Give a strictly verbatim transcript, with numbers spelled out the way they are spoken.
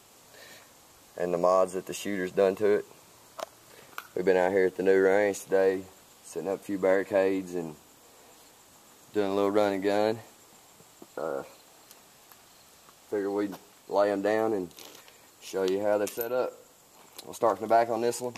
and the mods that the shooter's done to it. We've been out here at the new range today, setting up a few barricades and doing a little run and gun. Uh, figured we'd lay them down and show you how they're set up. We'll start from the back on this one.